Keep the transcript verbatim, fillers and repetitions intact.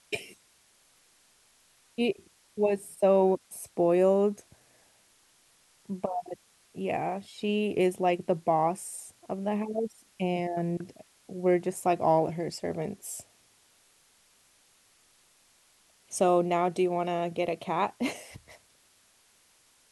He was so spoiled, but yeah, she is like the boss of the house, and we're just like all her servants. So now do you want to get a cat?